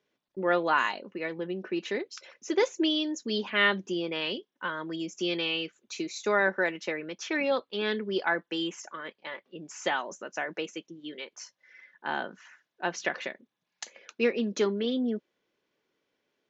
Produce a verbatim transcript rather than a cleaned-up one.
we're alive. We are living creatures. So this means we have D N A. Um, we use D N A to store our hereditary material, and we are based on uh, in cells. That's our basic unit of, of structure. We are in domain